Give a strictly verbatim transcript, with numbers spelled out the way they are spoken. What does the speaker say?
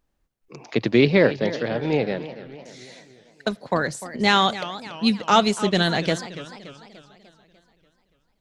Good to be here. Thanks for having me again. Of course. Now, you've obviously been on, I guess,